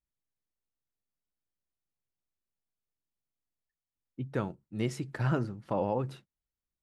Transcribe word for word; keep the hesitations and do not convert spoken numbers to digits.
Então, nesse caso, Fallout.